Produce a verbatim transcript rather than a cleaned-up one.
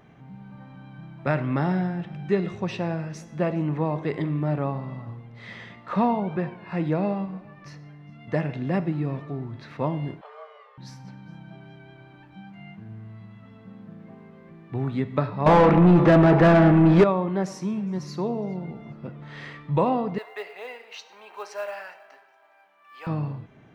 بر مرگ دل خوش است در این واقعه مرا، کآب حیات در لب یاقوت فام اوست. بوی بهار می دمدم یا نسیم صبح، باد بهشت می گذرد یا